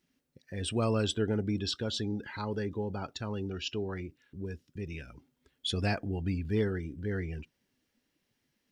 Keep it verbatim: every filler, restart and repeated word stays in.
as well as they're going to be discussing how they go about telling their story with video. So that will be very, very interesting.